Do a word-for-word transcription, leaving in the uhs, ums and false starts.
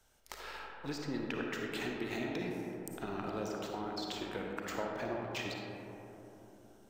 Listing in directory can be handy. Uh, allows the clients to go to the control panel and choose